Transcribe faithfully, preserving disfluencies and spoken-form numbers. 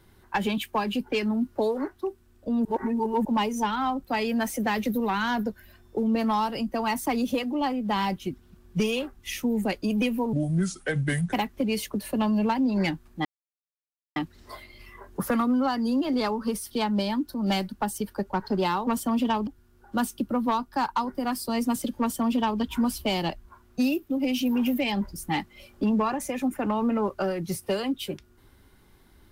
A gente pode ter num ponto um volume mais alto, aí na cidade do lado, o menor. Então, essa irregularidade de chuva e de volumes é bem característico do fenômeno Laninha, né? O fenômeno Laninha, ele é o resfriamento, né, do Pacífico Equatorial, circulação geral, mas que provoca alterações na circulação geral da atmosfera e no regime de ventos, né? E embora seja um fenômeno uh, distante,